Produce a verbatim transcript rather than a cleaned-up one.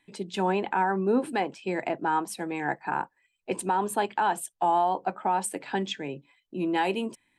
to join our movement here at Moms for America. It's moms like us all across the country uniting